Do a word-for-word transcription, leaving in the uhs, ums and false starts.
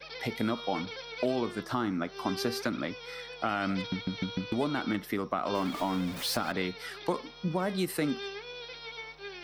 picking up on all of the time, like consistently. Um, won that midfield battle on, on Saturday. But why do you think